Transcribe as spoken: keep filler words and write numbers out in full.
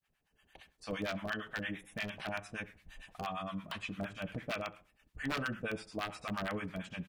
So yeah, Mario Kart eight, fantastic. Um, I should mention I picked that up, pre-ordered this last summer. I always mention it